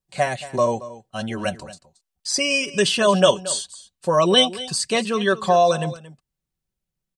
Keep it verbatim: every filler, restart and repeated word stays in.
cash flow on your rentals. See the show notes for a link to schedule your call and